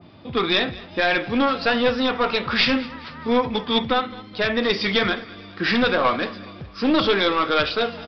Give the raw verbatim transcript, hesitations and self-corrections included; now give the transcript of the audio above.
Otur diye. Yani bunu sen yazın yaparken kışın bu mutluluktan kendini esirgeme. Kışın da devam et. Şunu da söylüyorum arkadaşlar.